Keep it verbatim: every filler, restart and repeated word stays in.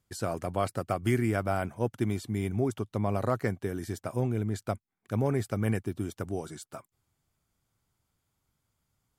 Toisaalta vastata viriävään optimismiin muistuttamalla rakenteellisista ongelmista ja monista menetetyistä vuosista.